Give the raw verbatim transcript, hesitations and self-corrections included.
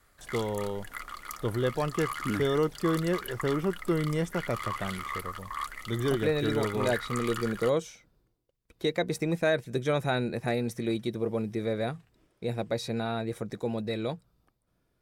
στο, το βλέπω, αν και ναι. θεωρώ ότι ο Ινιέ, θεωρούσα ότι το Ινιέστα κάτι θα κάνει, ξέρω εγώ. Δεν ξέρω γιατί. Είναι λίγο, εντάξει, είναι λίγο πιο μικρός και κάποια στιγμή θα έρθει. Δεν ξέρω αν θα, θα είναι στη λογική του προπονητή βέβαια ή αν θα πάει σε ένα διαφορετικό μοντέλο.